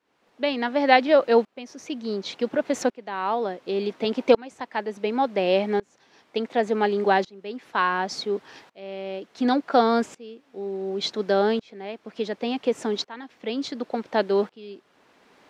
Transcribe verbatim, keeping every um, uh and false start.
Bem, na verdade eu eu penso o seguinte, que o professor que dá aula, ele tem que ter umas sacadas bem modernas, tem que trazer uma linguagem bem fácil, eh, que não canse o estudante, né, porque já tem a questão de estar na frente do computador que